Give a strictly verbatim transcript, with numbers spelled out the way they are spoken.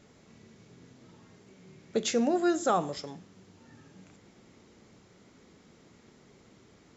почему вы замужем